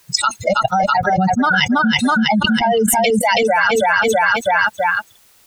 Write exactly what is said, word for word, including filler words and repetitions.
topic on everyone's mind, mind, mind, because it's that draft, draft, draft, draft, draft.